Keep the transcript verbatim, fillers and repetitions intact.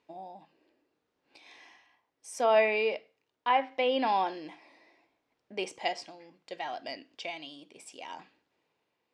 or so I've been on this personal development journey this year,